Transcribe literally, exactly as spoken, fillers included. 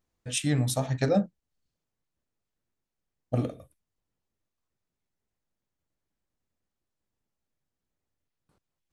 الباتشينو صح كده؟ ولا؟